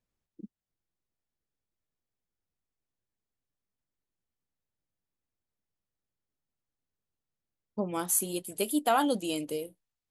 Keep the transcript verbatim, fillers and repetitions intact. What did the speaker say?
¿Cómo así? ¿A ti te quitaban los dientes?